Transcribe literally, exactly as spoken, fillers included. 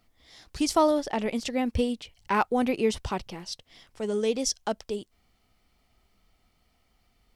Please follow us at our Instagram page at Wonder Ears Podcast for the latest update.